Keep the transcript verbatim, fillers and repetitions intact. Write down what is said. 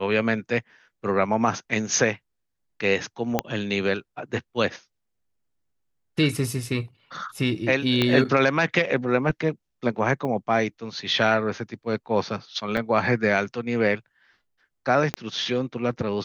obviamente programo más en C, que es como el nivel después. Sí, sí, sí, sí. Sí, El, y, y el yo- problema es que, el problema es que lenguajes como Python, C Sharp, ese tipo de cosas, son lenguajes de alto nivel. Cada instrucción tú la traduces